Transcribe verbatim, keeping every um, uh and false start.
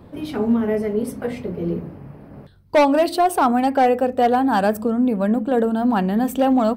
ती शाहू महाराजांनी स्पष्ट केली। काँग्रेसच्या सामान्य कार्यकर्त्याला नाराज करून निवडणूक लढवणं मान्य नसल्यामुळे